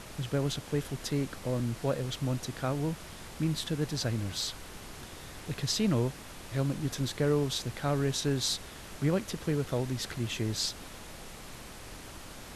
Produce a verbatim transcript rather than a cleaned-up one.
as well as a playful take on what else Monte Carlo means to the designers. The casino, Helmut Newton's girls, the car races, we like to play with all these cliches.